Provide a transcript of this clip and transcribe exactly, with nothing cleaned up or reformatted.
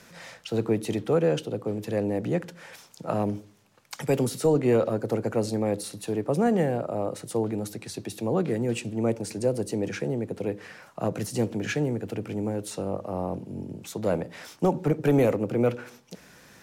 что такое территория, что такое материальный объект. Поэтому социологи, которые как раз занимаются теорией познания, социологи на стыке с эпистемологией, они очень внимательно следят за теми решениями, которые, прецедентными решениями, которые принимаются судами. Ну, при, пример, например,